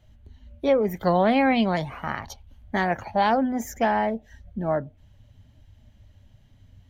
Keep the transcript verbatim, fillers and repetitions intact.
It was glaringly hot, not a cloud in the sky, nor